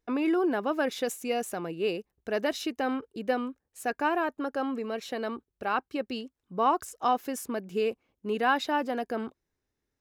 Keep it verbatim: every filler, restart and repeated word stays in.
तमिळुनववर्षस्य समये प्रदर्शितम् इदं सकारात्मकं विमर्शनं प्राप्यापि बाक्स् आफिस् मध्ये निराशाजनकम्।